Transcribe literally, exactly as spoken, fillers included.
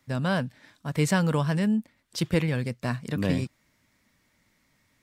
다만 대상으로 하는 집회를 열겠다 이렇게 네.